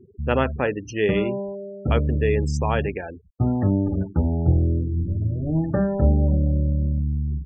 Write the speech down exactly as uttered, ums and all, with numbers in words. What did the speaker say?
Then I play the G, open D and slide again.